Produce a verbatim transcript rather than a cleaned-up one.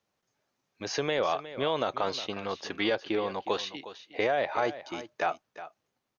娘は妙な関心のつぶやきを残し、部屋へ入っていった。